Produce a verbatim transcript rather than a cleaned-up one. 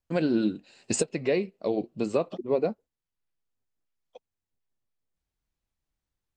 يوم ال- السبت الجاي او بالظبط الاسبوع ده.